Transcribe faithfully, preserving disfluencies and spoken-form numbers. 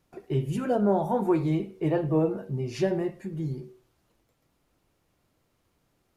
est violemment renvoyé et l'album n'est jamais publié.